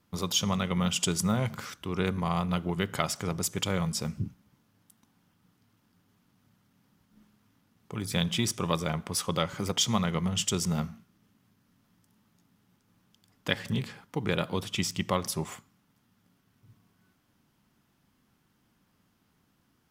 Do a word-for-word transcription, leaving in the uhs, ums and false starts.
zatrzymanego mężczyznę, który ma na głowie kask zabezpieczający. Policjanci sprowadzają po schodach zatrzymanego mężczyznę. Technik pobiera odciski palców.